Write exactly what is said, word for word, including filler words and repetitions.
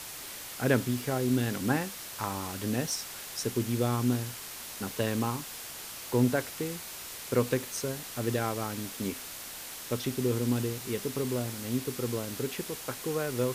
Adam Pýcha jméno mé a dnes se podíváme na téma kontakty, protekce a vydávání knih. Patří to dohromady? Je to problém? Není to problém? Proč je to takové velké